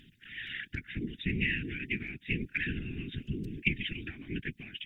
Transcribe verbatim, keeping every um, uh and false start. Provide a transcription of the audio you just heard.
Tak samozřejmě diváci Ukrajina, i když rozdáváme ty pláště,